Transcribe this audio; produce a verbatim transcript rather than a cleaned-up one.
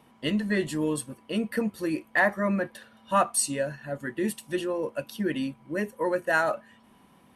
Individuals with incomplete achromatopsia have reduced visual acuity with or without